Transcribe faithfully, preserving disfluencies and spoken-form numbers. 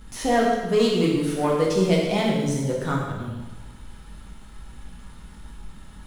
felt vaguely before that he had enemies in the company.